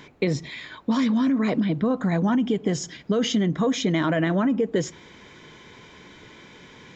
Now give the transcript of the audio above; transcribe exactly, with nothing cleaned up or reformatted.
is, well, I want to write my book, or I want to get this lotion and potion out, and I want to get this